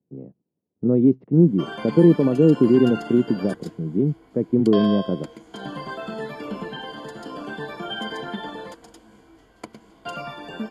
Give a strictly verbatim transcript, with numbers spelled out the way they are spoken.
Но есть книги, которые помогают уверенно встретить завтрашний день, каким бы он ни оказался.